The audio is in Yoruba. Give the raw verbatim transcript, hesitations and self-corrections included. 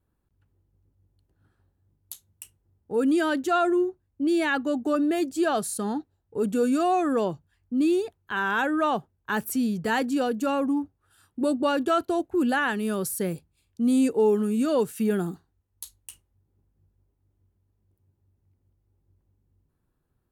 Òní Ọjọ́rú ní agogo méjì ọ̀sán òjò yóò rọ̀ ní àárọ̀ àti ìdájí Ọjọ́rú. Gbogbo ọjọ́ tó kù láàrin ọ̀sẹ̀ ni oòrùn yóò fi ràn.